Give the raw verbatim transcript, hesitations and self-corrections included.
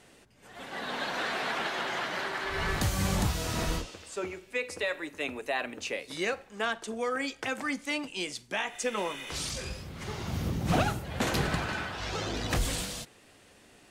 So you fixed everything with Adam and Chase? Yep, not to worry. Everything is back to normal.